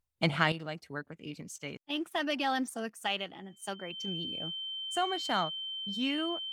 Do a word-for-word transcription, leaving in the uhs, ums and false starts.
and how you like to work with agent stays. Thanks, Abigail. I'm so excited, and it's so great to meet you. So, Michelle, you